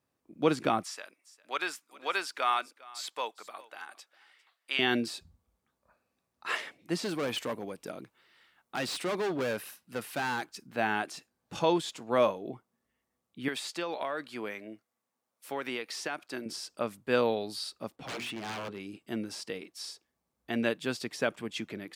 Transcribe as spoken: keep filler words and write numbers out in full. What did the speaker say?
what has God said? What is what has God spoke about that? And this is what I struggle with, Doug. I struggle with the fact that post-Roe, you're still arguing for the acceptance of bills of partiality in the states, and that just accept what you can accept.